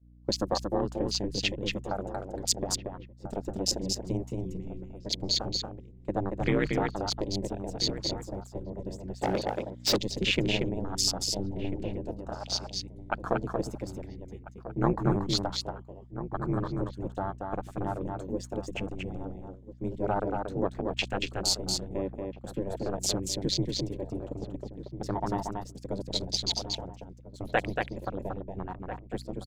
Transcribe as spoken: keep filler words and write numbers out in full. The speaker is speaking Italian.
Questa volta oltre il semplice evitare la spiaggia, si tratta di essere intenti e responsabili, che danno priorità all'esperienza e alla sicurezza del loro destinatario. Se gestisci meno massa sia il momento di adattarsi, accogli questi cambiamenti, non come un ostacolo, ma come un'opportunità per affinare la tua strategia, migliorare la tua capacità di consenso e costruire relazioni più significative con il tuo pubblico. Siamo onesti, queste cose possono essere scoraggianti, sono tecniche che farle bene, non è giusto,